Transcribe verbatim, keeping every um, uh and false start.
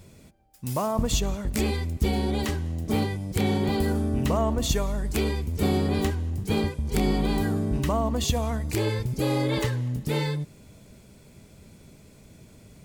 Mama Shark, Mama Shark, Mama Shark.